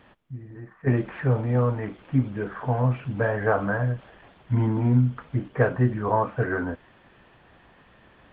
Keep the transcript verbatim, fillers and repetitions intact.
Il est sélectionné en équipe de France benjamin, minime et cadet durant sa jeunesse.